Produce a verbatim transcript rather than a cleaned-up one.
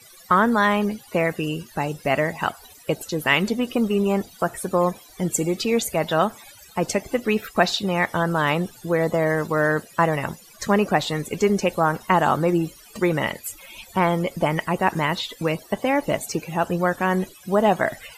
Online Therapy by BetterHelp. It's designed to be convenient, flexible, and suited to your schedule. I took the brief questionnaire online where there were, I don't know, twenty questions. It didn't take long at all, maybe three minutes. And then I got matched with a therapist who could help me work on whatever.